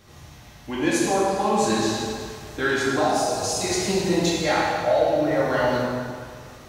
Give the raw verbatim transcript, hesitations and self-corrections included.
When this door closes, there is less than a sixteenth inch gap all the way around